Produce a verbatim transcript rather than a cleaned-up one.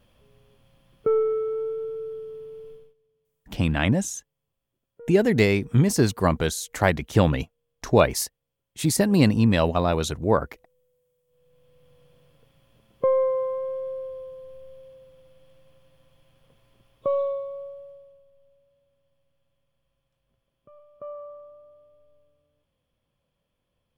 Caninus? The other day, Missus Grumpus tried to kill me. Twice. She sent me an email while I was at work.